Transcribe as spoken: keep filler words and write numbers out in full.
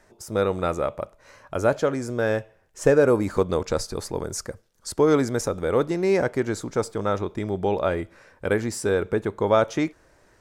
smerom na západ. A začali sme severovýchodnou časťou Slovenska. Spojili sme sa dve rodiny a keďže súčasťou nášho tímu bol aj režisér Peťo Kováčik,